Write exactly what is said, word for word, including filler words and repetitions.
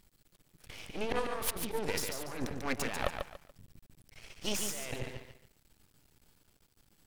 And you don't know if you knew this, so I wanted to point it out. He said,